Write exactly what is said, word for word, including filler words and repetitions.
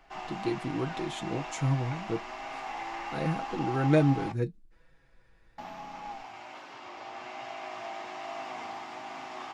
to give you additional trouble, but I happen to remember that